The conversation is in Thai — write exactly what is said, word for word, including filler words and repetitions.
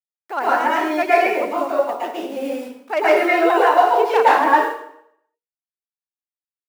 ก่อนหน้านี้ก็ยังเห็นว่าตัวปกติดีใครจะไม่รู้ล่ะว่าคงคิดแบบนั้น